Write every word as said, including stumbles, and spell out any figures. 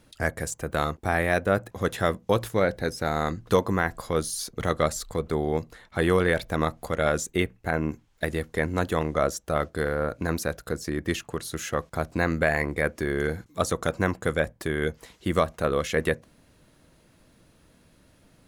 elkezdted a pályádat, hogyha ott volt ez a dogmákhoz ragaszkodó, ha jól értem, akkor az éppen egyébként nagyon gazdag nemzetközi diskurzusokat nem beengedő, azokat nem követő hivatalos egyet